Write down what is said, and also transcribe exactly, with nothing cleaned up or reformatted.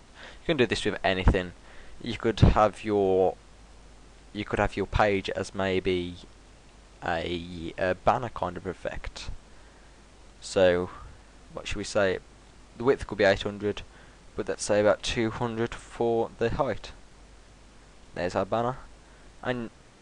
You can do this with anything. You could have your you could have your page as maybe a, a banner kind of effect. So what should we say? The width could be eight hundred, but let's say about two hundred for the height. There's our banner, and